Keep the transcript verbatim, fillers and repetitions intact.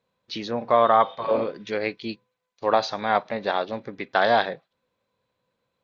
चीजों का, और आप अ, जो है कि थोड़ा समय आपने जहाजों पे बिताया है,